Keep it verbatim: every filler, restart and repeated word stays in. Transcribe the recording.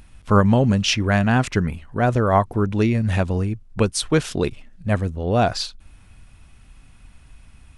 For a moment she ran after me, rather awkwardly and heavily, but swiftly, nevertheless.